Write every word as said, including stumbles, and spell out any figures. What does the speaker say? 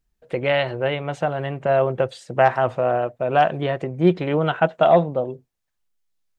اتجاه زي مثلا انت وانت في السباحة ف... فلا دي هتديك ليونة حتى افضل.